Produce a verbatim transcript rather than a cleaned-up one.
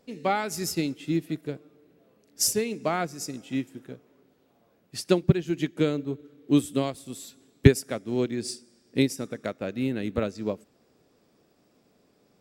base científica, sem base científica, estão prejudicando os nossos pescadores em Santa Catarina e Brasil afora.